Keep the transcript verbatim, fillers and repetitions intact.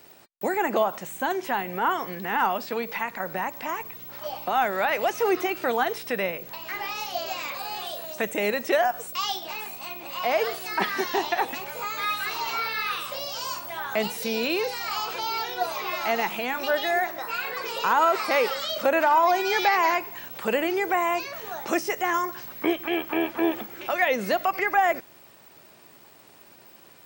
We're gonna go up to Sunshine Mountain now. Shall we pack our backpack? Yeah. All right, what should we take for lunch today? Eggs. Potato chips? Eggs. Eggs? And cheese? And a hamburger? Okay, put it all in your bag. Put it in your bag. Push it down. Okay, zip up your bag.